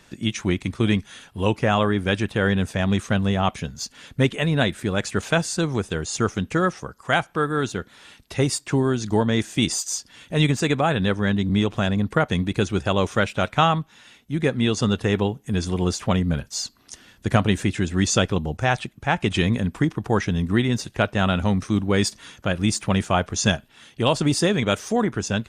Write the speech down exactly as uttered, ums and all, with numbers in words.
each week, including low-calorie, vegetarian, and family-friendly options. Make any night feel extra festive with their surf and turf or craft burgers or taste tours, gourmet feasts. And you can say goodbye to never-ending meal planning and prepping, because with hello fresh dot com, you get meals on the table in as little as twenty minutes. The company features recyclable patch- packaging and pre-proportioned ingredients that cut down on home food waste by at least twenty-five percent. You'll also be saving about forty percent